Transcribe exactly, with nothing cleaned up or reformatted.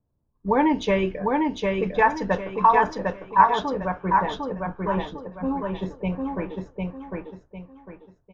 Wernicke suggested that the policy that actually represents inflation two distinct traits.